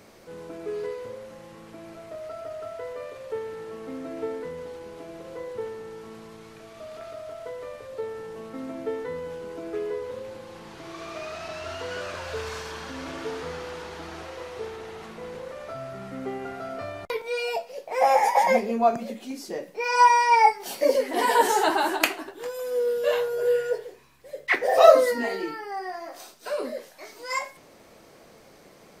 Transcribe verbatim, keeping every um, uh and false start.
You want me to kiss it? Oh, smelly.